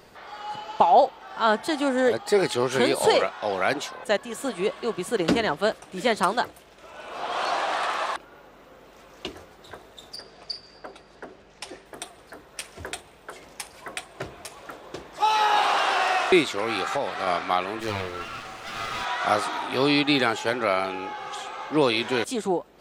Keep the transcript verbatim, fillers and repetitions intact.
保啊，这就是这个球是一偶然偶然球，在第四局六比四领先两分，底线长的。这球以后啊，马龙就啊，由于力量旋转弱于对技术